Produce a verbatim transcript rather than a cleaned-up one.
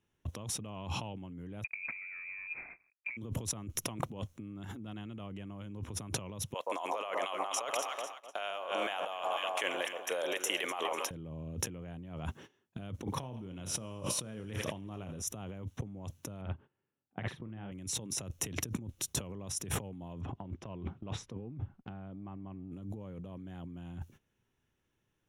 så da har man mulighet hundre prosent tankbåten den ene dagen og hundre prosent tørrlastbåten andre dagen, hadde jeg sagt, med da kun litt, litt tid imellom til å, til å rengjøre. På kabuene så, så er det jo litt annerledes. Der er jo på en måte eksponeringen sånn sett tiltet mot tørrlast i form av antall lasterom, men man går jo da mer med